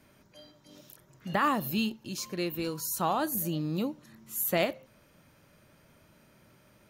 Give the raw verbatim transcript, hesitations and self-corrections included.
Davi escreveu sozinho sete